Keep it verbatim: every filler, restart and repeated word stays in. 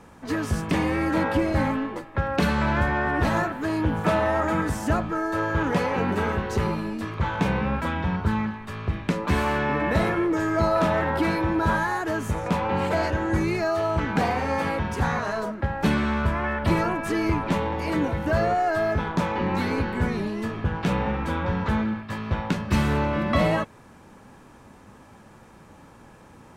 Just stay the king, laughing for her supper and her tea. Remember old King Midas had a real bad time, guilty in the third degree. Now